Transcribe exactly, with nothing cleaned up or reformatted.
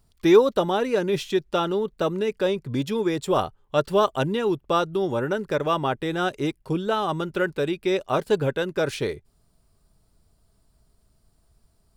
તેઓ તમારી અનિશ્ચિતતાનું તમને કંઈક બીજું વેચવા અથવા અન્ય ઉત્પાદનું વર્ણન કરવા માટેના એક ખુલ્લા આમંત્રણ તરીકે અર્થઘટન કરશે.